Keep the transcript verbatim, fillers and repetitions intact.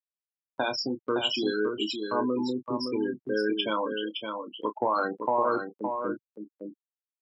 Passing first Passing year first is year commonly is considered very challenging, challenging, requiring hard and